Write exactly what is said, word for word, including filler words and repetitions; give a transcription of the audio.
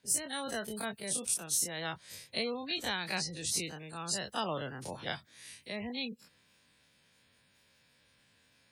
Se neuvoteltiin kaikkea substanssia ja ei ollut mitään käsitys siitä, mikä on se taloudellinen pohja. Ja eihän niin